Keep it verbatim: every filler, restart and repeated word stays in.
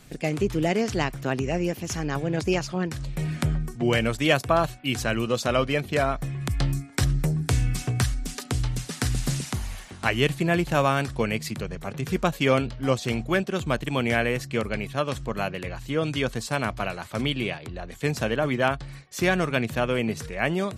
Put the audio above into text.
Porque en titulares, la actualidad diocesana. Buenos días, Juan. Buenos días, Paz, y saludos a la audiencia. Ayer finalizaban, con éxito de participación, los encuentros matrimoniales que, organizados por la Delegación Diocesana para la Familia y la Defensa de la Vida, se han organizado en este año